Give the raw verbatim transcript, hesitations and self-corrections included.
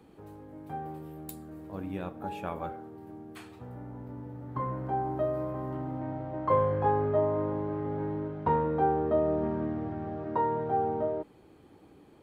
और ये आपका शावर।